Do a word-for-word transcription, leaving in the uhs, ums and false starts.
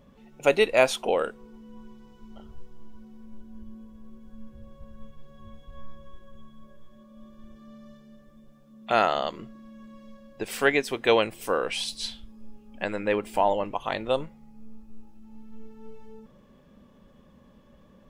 If I did escort... Um, the frigates would go in first, and then they would follow in behind them.